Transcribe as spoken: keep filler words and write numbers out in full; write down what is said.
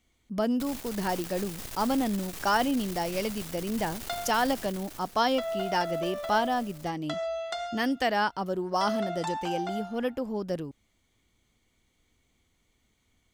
ಬಂದೂಕುಧಾರಿಗಳು ಅವನನ್ನು ಕಾರಿನಿಂದ ಎಳೆದಿದ್ದರಿಂದ ಚಾಲಕನು ಅಪಾಯಕ್ಕೀಡಾಗದೆ ಪಾರಾಗಿದ್ದಾನೆ. ನಂತರ ಅವರು ವಾಹನದ ಜೊತೆಯಲ್ಲಿ ಹೊರಟುಹೋದರು.